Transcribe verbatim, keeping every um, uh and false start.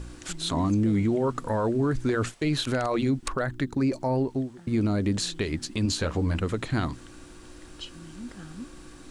on New York are worth their face value practically all over the United States in settlement of account.